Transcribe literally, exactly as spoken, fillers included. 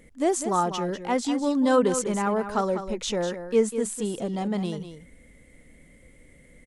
This lodger, as you will notice in our colored picture, is the sea anemone.